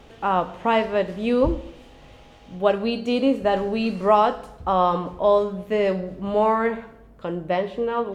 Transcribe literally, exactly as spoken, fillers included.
uh, private view, what we did is that we brought um, all the more conventional